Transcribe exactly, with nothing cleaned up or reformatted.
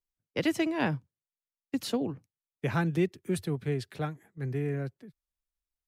Ja, det tænker jeg. Lidt sol. Det har en lidt østeuropæisk klang, men det er